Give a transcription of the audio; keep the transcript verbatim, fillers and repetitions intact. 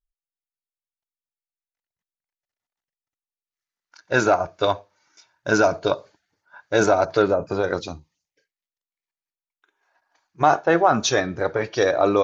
Esatto, esatto, esatto, esatto, hai ragione. Ma Taiwan c'entra perché allora